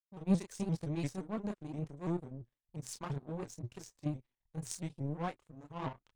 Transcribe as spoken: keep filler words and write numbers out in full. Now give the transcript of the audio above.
The music seems to me so wonderfully interwoven, in spite of all its simplicity and speaking right from the heart.